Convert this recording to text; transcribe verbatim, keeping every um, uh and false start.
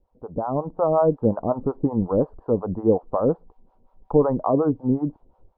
the downsides and unforeseen risks of a deal first, putting others' needs